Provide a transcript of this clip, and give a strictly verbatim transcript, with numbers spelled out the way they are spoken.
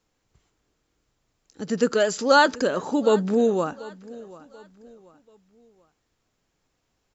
а ты такая сладкая хуба буба